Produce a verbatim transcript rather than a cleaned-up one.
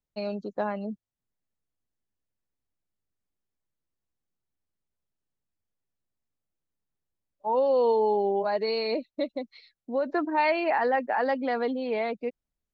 है उनकी कहानी। ओ अरे वो तो भाई अलग अलग लेवल ही है।